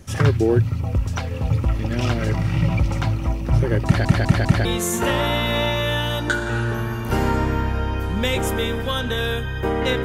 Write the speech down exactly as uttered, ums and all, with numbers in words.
Starboard. And now I, it's like I tap, tap, tap, tap. Stand, makes me wonder if